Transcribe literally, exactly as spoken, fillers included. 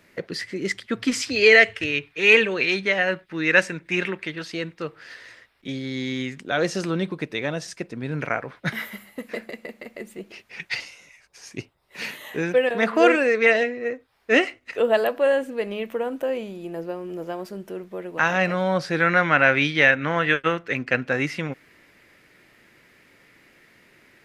Eh, pues, es que yo quisiera que él o ella pudiera sentir lo que yo siento, y a veces lo único que te ganas es que te miren raro. Sí. Sí. Eh, Pero mejor, voy, eh, mira, eh, ¿eh? ojalá puedas venir pronto y nos vamos, nos damos un tour por Ay, Oaxaca. no, sería una maravilla. No, yo encantadísimo.